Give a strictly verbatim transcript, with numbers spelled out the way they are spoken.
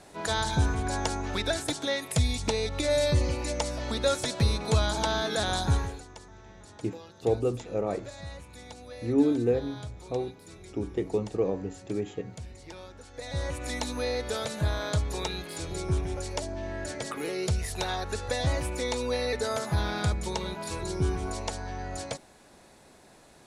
We don't see plenty again. We don't see big wahala. If problems arise, you will learn how to take control of the situation. You're the best thing we don't happen to me. Grace, not the best thing we don't happen to me.